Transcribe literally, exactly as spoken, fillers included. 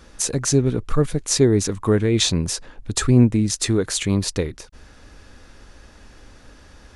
exhibit a perfect series of gradations between these two extreme states.